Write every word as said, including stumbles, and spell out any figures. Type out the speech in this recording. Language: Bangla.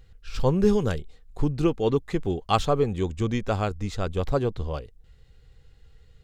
সন্দেহ নাই, ক্ষুদ্র পদক্ষেপও আশাব্যঞ্জক যদি তাহার দিশা যথাযথ হয়